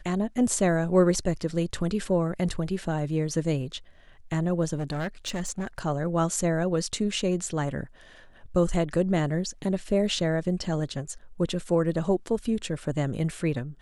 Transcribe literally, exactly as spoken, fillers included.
Anna and Sarah were respectively twenty-four and twenty-five years of age. Anna was of a dark chestnut color, while Sarah was two shades lighter. Both had good manners and a fair share of intelligence, which afforded a hopeful future for them in freedom.